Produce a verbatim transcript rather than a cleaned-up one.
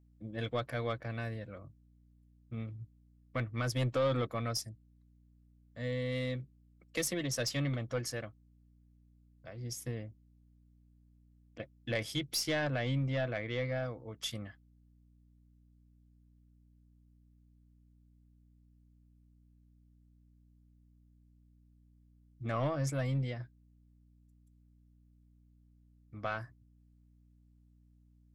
el Waka Waka nadie lo... Bueno, más bien todos lo conocen. Eh, ¿Qué civilización inventó el cero? Ahí este... La, la egipcia, la india, la griega o China. No, es la India. Va.